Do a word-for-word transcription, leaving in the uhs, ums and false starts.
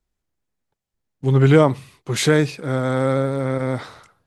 Bunu biliyorum. Bu şey eee,